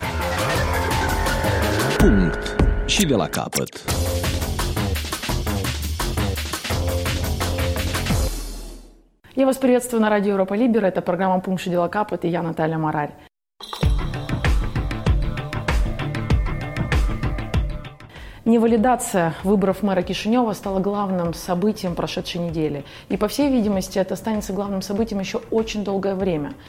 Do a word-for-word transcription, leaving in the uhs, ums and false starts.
Punct și de la capăt. Я вас приветствую на радио Европа Либера. Это программа «Пункт и дела капот» и я, Наталья Марарь. Невалидация выборов мэра Кишинева стала главным событием прошедшей недели. И, по всей видимости, это останется главным событием еще очень долгое время.